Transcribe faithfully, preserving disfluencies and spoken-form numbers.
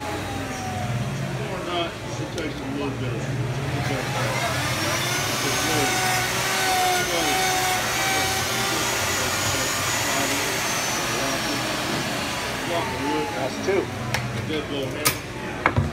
Or not, it takes a little bit of That's two.